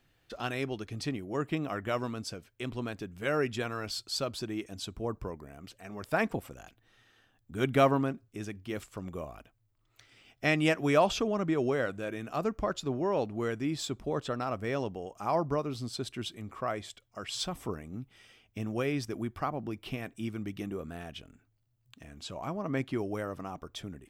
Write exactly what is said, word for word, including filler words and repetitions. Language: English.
Unable to continue working, our governments have implemented very generous subsidy and support programs, and we're thankful for that. Good government is a gift from God. And yet we also want to be aware that in other parts of the world where these supports are not available, our brothers and sisters in Christ are suffering in ways that we probably can't even begin to imagine. And so I want to make you aware of an opportunity.